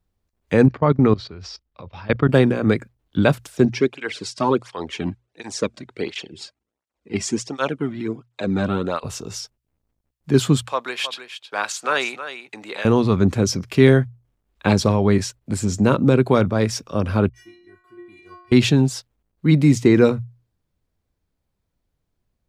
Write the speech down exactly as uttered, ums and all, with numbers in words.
and prognosis of hyperdynamic left ventricular systolic function in septic patients, a systematic review and meta-analysis. This was published, published last, night last night in the Annals of Intensive Care. As always, this is not medical advice on how to treat your critically ill patients. Read these data